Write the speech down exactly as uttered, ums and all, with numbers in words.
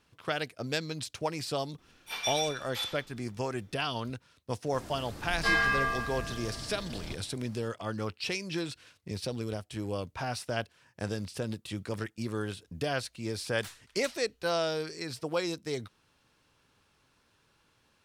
Democratic amendments, twenty-some, all are expected to be voted down before final passage, and then it will go to the Assembly. Assuming there are no changes, the Assembly would have to uh, pass that and then send it to Governor Evers' desk. He has said if it uh, is the way that they agree,